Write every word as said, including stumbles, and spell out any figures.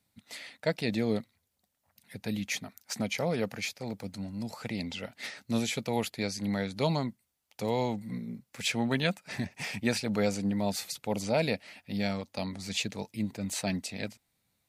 Как я делаю это лично? Сначала я прочитал и подумал, ну хрень же. Но за счет того, что я занимаюсь дома, то почему бы нет? Если бы я занимался в спортзале, я вот там зачитывал Интенсанти. Это